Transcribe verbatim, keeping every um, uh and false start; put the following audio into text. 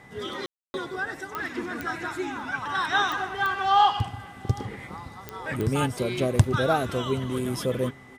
Movimento ha già recuperato, quindi Sorrentino